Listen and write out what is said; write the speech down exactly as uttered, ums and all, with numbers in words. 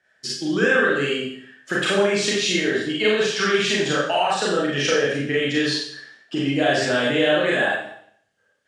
Literally, for twenty-six years, the illustrations are awesome. Let me just show you a few pages, give you guys an idea. Look at that.